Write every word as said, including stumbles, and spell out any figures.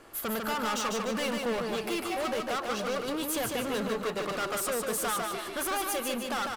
Представника нашого будинку, який входить також до ініціативної групи депутата Солтиса. Називається він так